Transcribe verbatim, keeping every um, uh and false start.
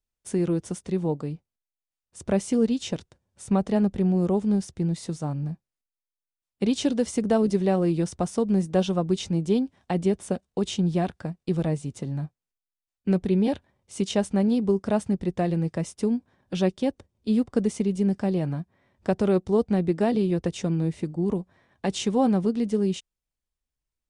ассоциируется с тревогой? Спросил Ричард, смотря на прямую ровную спину Сюзанны. Ричарда всегда удивляла ее способность даже в обычный день одеться очень ярко и выразительно. Например, сейчас на ней был красный приталенный костюм, жакет и юбка до середины колена, которые плотно обегали ее точенную фигуру, отчего она выглядела еще